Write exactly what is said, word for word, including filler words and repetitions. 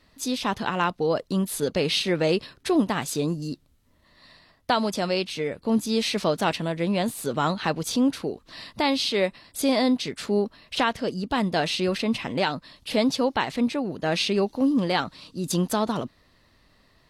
击沙特阿拉伯因此被视为重大嫌疑。到目前为止，攻击是否造成了人员死亡还不清楚，但是 C N N 指出，沙特一半的石油生产量、全球百分之五的石油供应量已经遭到了。